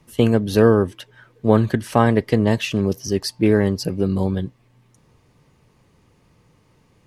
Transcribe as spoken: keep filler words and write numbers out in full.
Everything observed, one could find a connection with his experience of the moment.